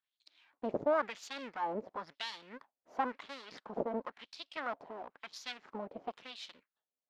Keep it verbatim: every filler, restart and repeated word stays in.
Before the Sunbones was banned, some clues performed a particular type of self-mortification.